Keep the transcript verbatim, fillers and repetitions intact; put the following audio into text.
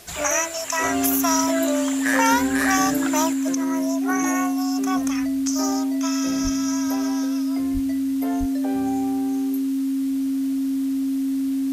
Mommy don't say quick, quick, quick, we don't need mommy the ducky bear.